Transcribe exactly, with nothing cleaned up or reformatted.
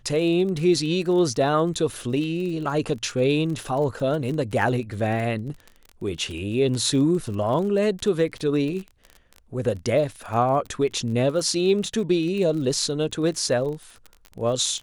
tamed his eagles down to flee like a trained falcon in the Gallic van, which he in sooth long led to victory, with a deaf heart which never seemed to be a listener to itself, was